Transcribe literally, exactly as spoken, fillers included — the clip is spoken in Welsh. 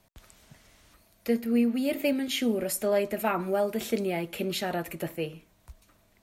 Dydw i wir ddim yn siŵr os dylai dy fam weld y lluniau cyn siarad gyda thi.